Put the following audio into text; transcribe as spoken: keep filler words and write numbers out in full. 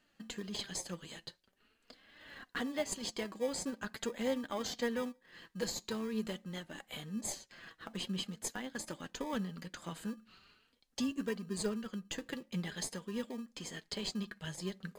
natürlich restauriert. Anlässlich der großen aktuellen Ausstellung The Story That Never Ends habe ich mich mit zwei Restauratorinnen getroffen, die über die besonderen Tücken in der Restaurierung dieser technikbasierten